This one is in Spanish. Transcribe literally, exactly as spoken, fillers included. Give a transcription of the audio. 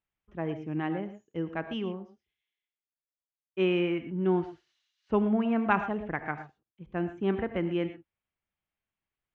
tradicionales educativos eh, nos son muy en base al fracaso. Están siempre pendientes